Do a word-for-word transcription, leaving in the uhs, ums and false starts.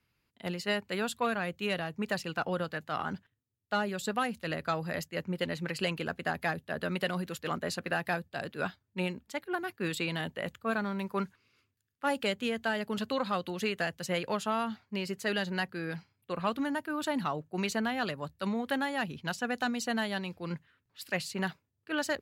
Eli se, että jos koira ei tiedä, että mitä siltä odotetaan, tai jos se vaihtelee kauheasti, että miten esimerkiksi lenkillä pitää käyttäytyä, miten ohitustilanteissa pitää käyttäytyä, niin se kyllä näkyy siinä, että, että koiran on niin kuin vaikea tietää, ja kun se turhautuu siitä, että se ei osaa, niin sitten se yleensä näkyy, turhautuminen näkyy usein haukkumisena ja levottomuutena ja hihnassa vetämisenä ja niin kuin stressinä. Kyllä se